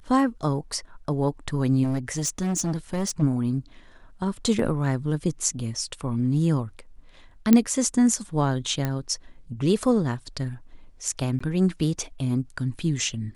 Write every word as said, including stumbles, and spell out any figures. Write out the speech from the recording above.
Five Oaks awoke to a new existence on the first morning after the arrival of its guest from New York, an existence of wild shouts, gleeful laughter, scampering feet, and confusion.